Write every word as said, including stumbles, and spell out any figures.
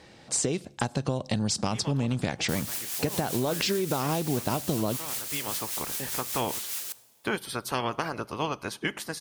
Safe, ethical, and responsible manufacturing. Get that luxury vibe without the lug- piimasokkur ehk laktoos. Tööstused saavad vähendada toodetes üksnes